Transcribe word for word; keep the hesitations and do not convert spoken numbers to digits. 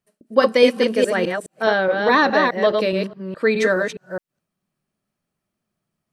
what they think is like a rabbit-looking creature.